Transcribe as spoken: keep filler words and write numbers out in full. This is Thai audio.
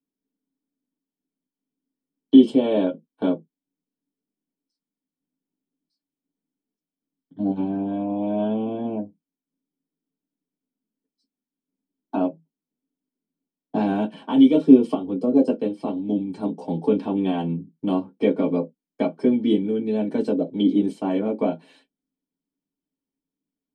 ที่แคบ ครับ อ๋อ ครับ อา อันนี้ก็คือฝั่งคุณต้นก็จะเป็นฝั่งมุมทำ ของคนทำงานเนาะ เกี่ยวกับแบบ กับเครื่องบินนู่นนี่นั่น ก็จะแบบมี อินไซต์ มากกว่า